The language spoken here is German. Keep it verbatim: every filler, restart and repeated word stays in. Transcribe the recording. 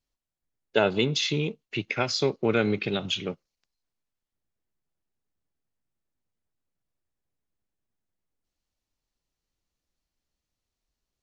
Da Vinci, Picasso oder Michelangelo?